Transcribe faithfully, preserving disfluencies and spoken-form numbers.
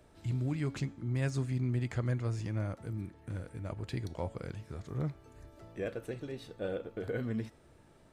Immudio klingt mehr so wie ein Medikament, was ich in der, in, in der Apotheke brauche, ehrlich gesagt, oder? Ja, tatsächlich äh, hören wir nicht